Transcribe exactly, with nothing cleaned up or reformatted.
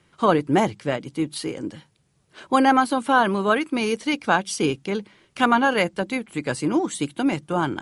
har ett märkvärdigt utseende. Och när man som farmor varit med i tre kvarts sekel kan man ha rätt att uttrycka sin åsikt om ett och annat.